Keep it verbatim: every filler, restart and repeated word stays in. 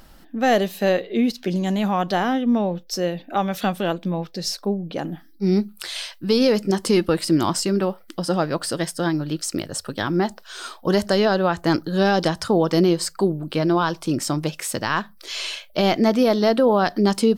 Vad är det för utbildningar ni har där mot, ja men framförallt mot skogen? Mm. Vi är ju ett naturbruksgymnasium då, och så har vi också restaurang- och livsmedelsprogrammet. Och detta gör då att den röda tråden är ju skogen och allting som växer där. Eh, när det gäller då natur